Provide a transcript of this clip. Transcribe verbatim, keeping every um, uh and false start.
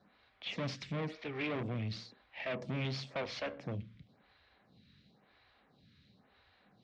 Chest voice, the real voice. Head voice, falsetto.